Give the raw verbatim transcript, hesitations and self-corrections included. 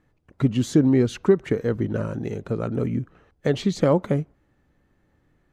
Could you send me a scripture every now and then? Because I know you. And she said, okay.